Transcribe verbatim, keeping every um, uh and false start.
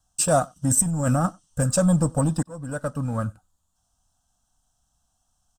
Gisa bizi nuena pentsamendu politiko bilakatu nuen.